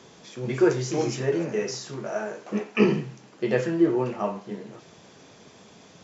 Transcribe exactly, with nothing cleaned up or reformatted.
because you see he's wearing the suit ah it definitely won't harm him you know